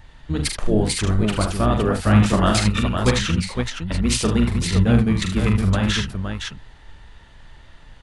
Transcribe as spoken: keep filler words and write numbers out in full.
Moments paused during which my father refrained from asking any questions, and Mister Lincoln was in no mood to give information.